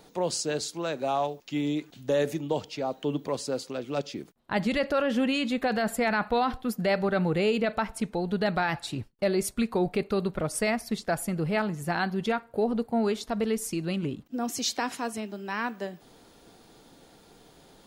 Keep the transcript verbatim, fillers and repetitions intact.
processo legal que deve nortear todo o processo legislativo. A diretora jurídica da Ceará Portos, Débora Moreira, participou do debate. Ela explicou que todo o processo está sendo realizado de acordo com o estabelecido em lei. Não se está fazendo nada